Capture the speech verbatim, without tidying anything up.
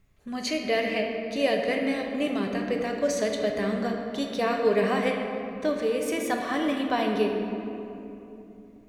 मुझे डर है कि अगर मैं अपने माता पिता को सच बताऊंगा कि क्या हो रहा है, तो वे इसे संभाल नहीं पाएंगे।